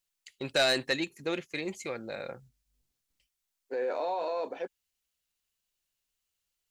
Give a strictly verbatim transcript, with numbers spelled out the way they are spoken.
انت انت ليك في الدوري الفرنسي ولا؟ اه اه آه، بحب